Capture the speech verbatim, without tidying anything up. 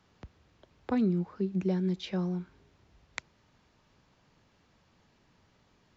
понюхай для начала